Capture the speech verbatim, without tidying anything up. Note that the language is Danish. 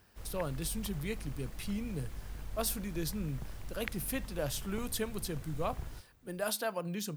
historien, det synes jeg virkelig bliver pinende. Også fordi det er sådan, det er rigtig fedt, det der sløve tempo til at bygge op, men det er også der, hvor den ligesom